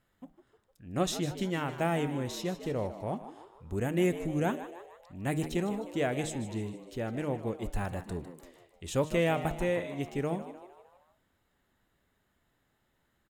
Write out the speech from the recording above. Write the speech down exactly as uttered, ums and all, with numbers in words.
No ciakinya thaa imwe cia kiroko mbura nĩ kura na gĩkĩro kĩa gĩcunjĩ kĩa mĩrongo ĩtandatũ. Icoke yambate gĩkĩro